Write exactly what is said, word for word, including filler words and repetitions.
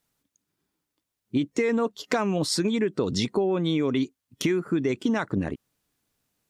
一定の期間を過ぎると時効により給付できなくなり、